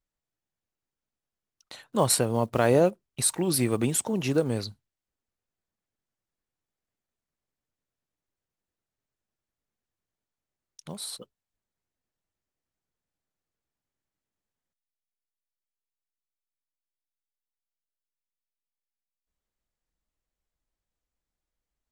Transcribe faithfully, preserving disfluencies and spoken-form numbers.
Nossa, é uma praia exclusiva, bem escondida mesmo. Nossa,